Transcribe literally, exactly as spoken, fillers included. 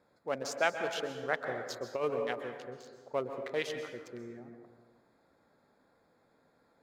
When establishing records for bowling averages, qualification criteria